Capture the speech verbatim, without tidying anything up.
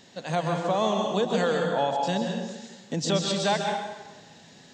have her phone with her often. And so if she's act-